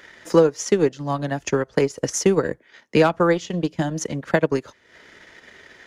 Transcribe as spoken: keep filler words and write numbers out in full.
flow of sewage long enough to replace a sewer, the operation becomes incredibly costly.